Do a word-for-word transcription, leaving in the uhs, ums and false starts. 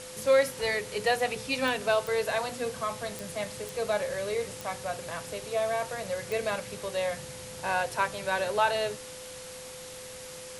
Source, there, it does have a huge amount of developers. I went to a conference in San Francisco about it earlier, just talked about the Maps A P I wrapper, and there were a good amount of people there uh, talking about it. A lot of